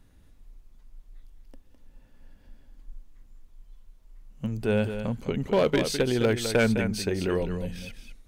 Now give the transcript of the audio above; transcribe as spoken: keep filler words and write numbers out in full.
And uh, I'm putting quite a bit of cellulose sanding sealer on this.